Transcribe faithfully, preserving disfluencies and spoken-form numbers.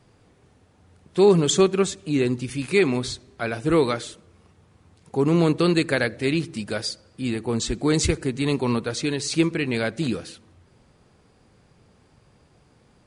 todos nosotros identifiquemos a las drogas con un montón de características y de consecuencias que tienen connotaciones siempre negativas.